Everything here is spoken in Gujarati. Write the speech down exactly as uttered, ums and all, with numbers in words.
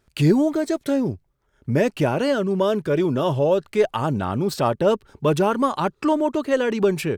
કેવું ગજબ થયું! મેં ક્યારેય અનુમાન કર્યું ન હોત કે આ નાનું સ્ટાર્ટઅપ બજારમાં આટલો મોટો ખેલાડી બનશે.